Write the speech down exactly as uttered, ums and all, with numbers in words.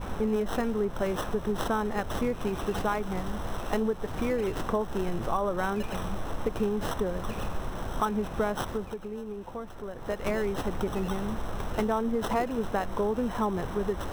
in the assembly place with his son Apsyrtus beside him, and with the furious Colchians all around him, the king stood. On his breast was the gleaming corselet that Ares had given him, and on his head was that golden helmet with its